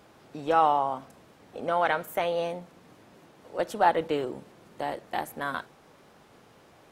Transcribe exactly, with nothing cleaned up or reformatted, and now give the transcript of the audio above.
y'all. You know what I'm saying? What you about to do? That that's not